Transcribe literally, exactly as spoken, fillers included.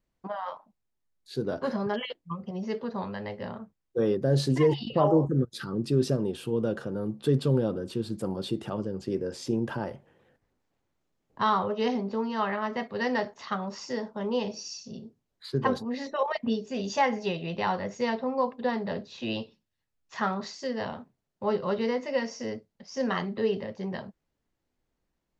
哦，是的。不同的内容肯定是不同的那个。对，但时那间跨度你有这么长，就像你说的，可能最重要的就是怎么去调整自己的心态。啊，我觉得很重要，然后在不断的尝试和练习。它是的，不是说问题是一下子解决掉的，是要通过不断的去尝试的。我我觉得这个是是蛮对的，真的。